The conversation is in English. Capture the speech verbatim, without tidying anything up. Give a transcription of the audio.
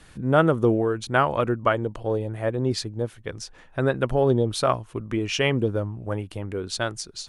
none of the words now uttered by Napoleon had any significance, and that Napoleon himself would be ashamed of them when he came to his senses.